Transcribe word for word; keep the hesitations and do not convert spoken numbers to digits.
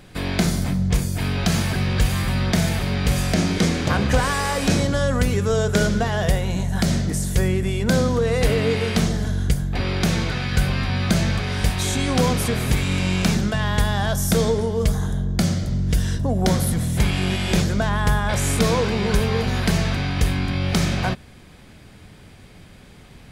I'm crying a river, the night is fading away. She wants to feed my soul, wants to feed my soul.